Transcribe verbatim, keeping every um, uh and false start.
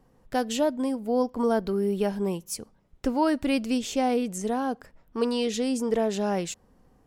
как жадный волк молодую ягнецю. Твой предвещает зрак, мне жизнь дрожаешь.